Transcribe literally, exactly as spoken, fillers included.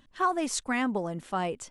how they scramble and fight.